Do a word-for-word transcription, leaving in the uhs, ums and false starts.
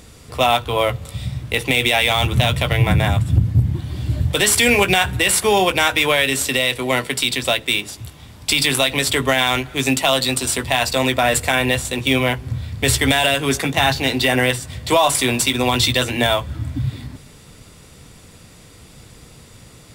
clock, or if maybe I yawned without covering my mouth. But this student would not, this school would not be where it is today if it weren't for teachers like these. Teachers like Mister Brown, whose intelligence is surpassed only by his kindness and humor. Miz Grametta, who is compassionate and generous to all students, even the ones she doesn't know.